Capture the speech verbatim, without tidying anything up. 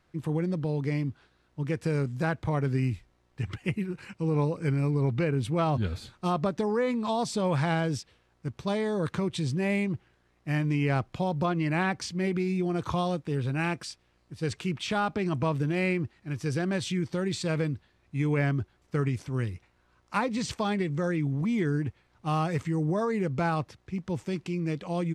for winning the bowl game. We'll get to that part of the debate a little in a little bit as well. Yes. Uh, but the ring also has the player or coach's name and the uh, Paul Bunyan axe, maybe you want to call it. There's an axe. It says keep chopping above the name, and it says M S U thirty-seven, U M thirty-three. I just find it very weird uh, if you're worried about people thinking that all you